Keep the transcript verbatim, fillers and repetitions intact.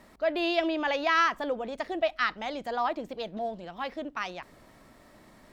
ก็ดียังมีมารยาทสรุปวันนี้จะขึ้นไปอัดไหมหรือจะรอให้ถึงสิบเอ็ดโมงถึงจะค่อยขึ้นไปอ่ะ